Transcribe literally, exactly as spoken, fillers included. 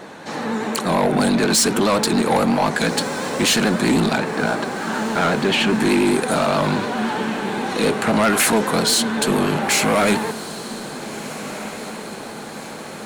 or when there is a glut in the oil market. It shouldn't be like that. Uh, there should be um, a primary focus to try